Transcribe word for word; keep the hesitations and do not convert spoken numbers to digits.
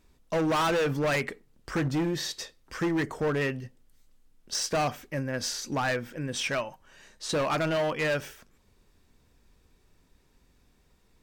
a lot of like produced, pre-recorded stuff in this live in this show. So I don't know if